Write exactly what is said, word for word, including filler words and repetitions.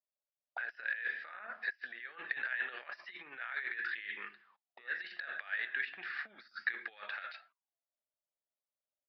Als er elf war, ist Leon in einen rostigen Nagel getreten, der sich dabei durch den Fuß gebohrt hat.